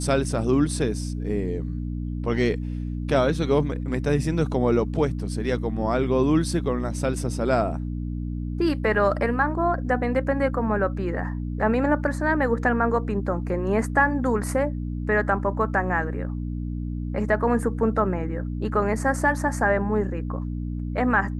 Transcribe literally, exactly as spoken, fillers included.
salsas dulces, eh, porque, claro, eso que vos me, me estás diciendo es como lo opuesto, sería como algo dulce con una salsa salada. Sí, pero el mango también depende de cómo lo pidas. A mí en lo personal me gusta el mango pintón, que ni es tan dulce, pero tampoco tan agrio. Está como en su punto medio. Y con esa salsa sabe muy rico. Es más,